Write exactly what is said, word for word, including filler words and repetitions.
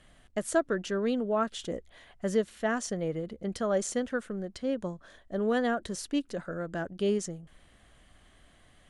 At supper, Jareen watched it, as if fascinated, until I sent her from the table and went out to speak to her about gazing.